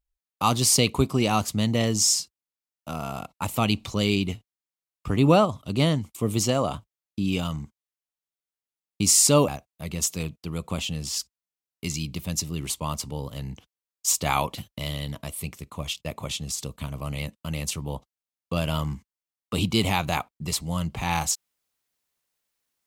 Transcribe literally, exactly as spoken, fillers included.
I'll just say quickly, Alex Mendez, uh, I thought he played pretty well, again, for Vizela. He um, He's so, I guess the, the real question is, is he defensively responsible and stout? And I think the question, that question is still kind of una- unanswerable. But um, but he did have that this one pass